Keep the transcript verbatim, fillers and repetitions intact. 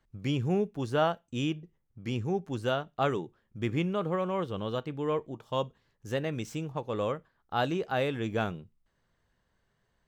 বিহু পূজা, ঈদ, বিহু পূজা আৰু বিভিন্ন ধৰণৰ জনজাতিবোৰৰ উৎসৱ যেনে মিছিংসকলৰ আলি আয়ে লৃগাং